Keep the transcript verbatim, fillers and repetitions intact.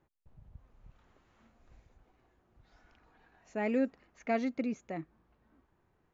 салют скажи триста